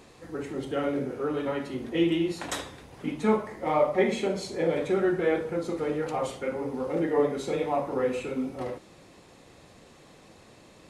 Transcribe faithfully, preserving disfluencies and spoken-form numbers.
which was done in the early nineteen eighties. He took uh, patients in a two hundred bed Pennsylvania hospital who were undergoing the same operation. Uh,